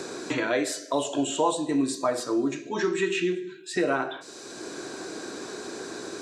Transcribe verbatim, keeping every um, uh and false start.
reais aos consórcios intermunicipais de saúde, cujo objetivo será